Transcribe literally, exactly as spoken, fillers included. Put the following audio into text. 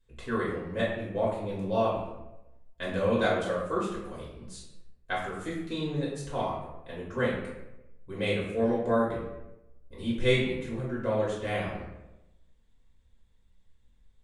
Tyrael met me walking in the lobby, and though that was our first acquaintance, after fifteen minutes talk and a drink, we made a formal bargain, and he paid me two hundred dollars down.